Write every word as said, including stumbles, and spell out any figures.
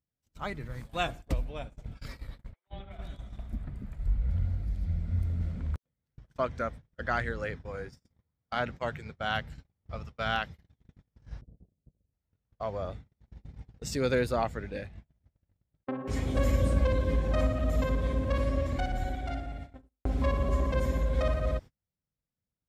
Excited right now. Bless, bro, bless. Fucked up. I got here late, boys. I had to park in the back of the back. Oh well. Let's see what there is to offer today.